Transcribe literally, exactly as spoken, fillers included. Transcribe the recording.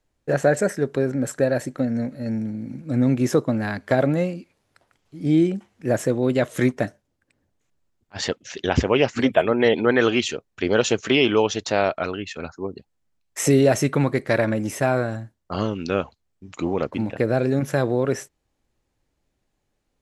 La salsa se lo puedes mezclar así con, un- en, en un guiso con la carne y la cebolla frita. Ah, se- La cebolla Bien frita, no en frita. el, no en el guiso. Primero se fríe y luego se echa al guiso la cebolla. Sí, así como que caramelizada, Anda, qué buena como pinta. que darle un sabor.